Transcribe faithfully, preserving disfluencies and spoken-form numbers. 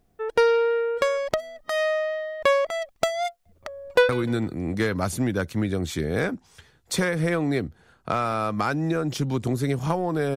하고 있는 게 맞습니다. 김희정 씨. 최혜영님, 아, 만년 주부 동생이 화원에